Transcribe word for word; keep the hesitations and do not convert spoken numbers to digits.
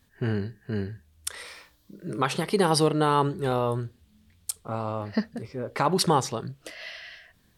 Hmm, hmm. Máš nějaký názor na uh, uh, kávu s máslem?